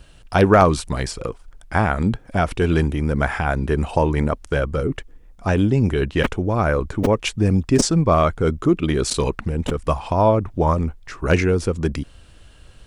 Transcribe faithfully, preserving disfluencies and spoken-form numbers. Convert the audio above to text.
I roused myself, and, after lending them a hand in hauling up their boat, I lingered yet a while to watch them disembark a goodly assortment of the hard-won treasures of the deep.